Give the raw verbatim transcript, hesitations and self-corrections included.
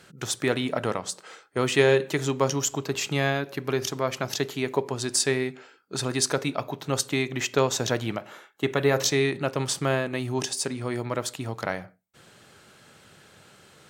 dospělý a dorost. Jo, že těch zubařů skutečně ti byli třeba až na třetí jako pozici z hlediska té akutnosti, když to seřadíme. Ti pediatři, na tom jsme nejhůř z celého Jihomoravského kraje.